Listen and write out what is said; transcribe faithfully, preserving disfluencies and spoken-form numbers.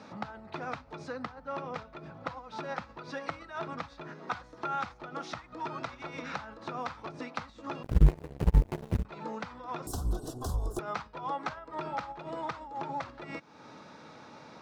من کفت ندار باشه چه اینم روش از وقت منو شکونی هر جا خواستی که شون میمونی واسه بازم با من